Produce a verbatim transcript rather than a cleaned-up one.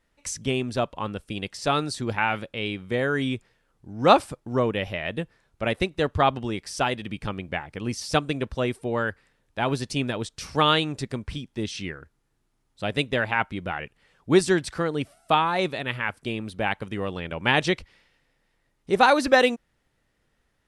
six games up on the Phoenix Suns, who have a very rough road ahead, but I think they're probably excited to be coming back, at least something to play for. That was a team that was trying to compete this year, so I think they're happy about it. Wizards currently five and a half games back of the Orlando Magic. If I was betting